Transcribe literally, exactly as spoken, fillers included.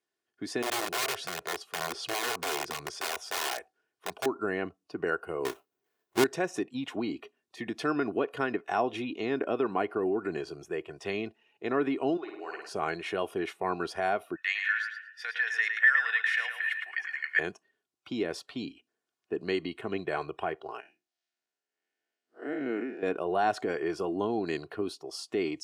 who sent in water samples from the smaller bays on the south side, from Port Graham to Bear Cove. They're tested each week to determine what kind of algae and other microorganisms they contain, and are the only warning sign shellfish farmers have for dangers such as a paralytic shellfish poisoning event, P S P, that may be coming down the pipeline. That Alaska is alone in coastal states